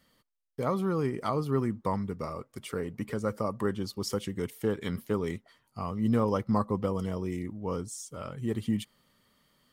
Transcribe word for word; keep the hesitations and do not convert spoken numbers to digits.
Yeah, I was really, I was really bummed about the trade because I thought Bridges was such a good fit in Philly. Um, you know, like Marco Bellinelli was, uh, he had a huge